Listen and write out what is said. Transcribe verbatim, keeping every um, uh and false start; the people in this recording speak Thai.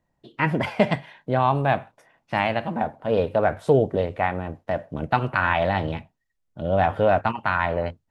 อันยอมแบบใช้แล้วก็แบบพระเอกก็แบบสู้เลยกลายมาแบบเหมือนต้องตายแล้วอย่างเงี้ยเออแบบคือแบบต้องตายเลย